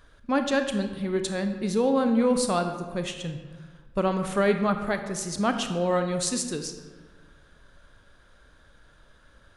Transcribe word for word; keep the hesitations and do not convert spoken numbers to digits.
My judgment, he returned, is all on your side of the question, but I'm afraid my practice is much more on your sister's.